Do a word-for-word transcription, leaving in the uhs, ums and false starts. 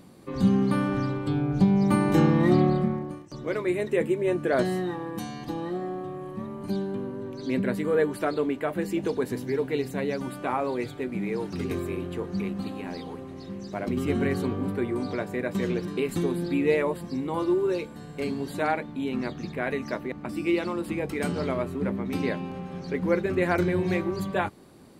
Bueno, mi gente, aquí mientras mientras sigo degustando mi cafecito, pues espero que les haya gustado este video que les he hecho el día de hoy. Para mí siempre es un gusto y un placer hacerles estos videos. No dude en usar y en aplicar el café, así que ya no lo siga tirando a la basura, familia. Recuerden dejarme un me gusta